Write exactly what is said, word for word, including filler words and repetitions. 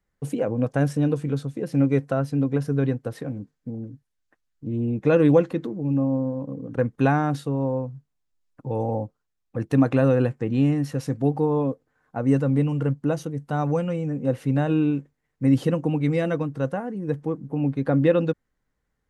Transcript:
filosofía, pues no estás enseñando filosofía, sino que estás haciendo clases de orientación. Mm, Y claro, igual que tú, uno reemplazo o, o el tema, claro, de la experiencia. Hace poco había también un reemplazo que estaba bueno y, y al final me dijeron como que me iban a contratar y después como que cambiaron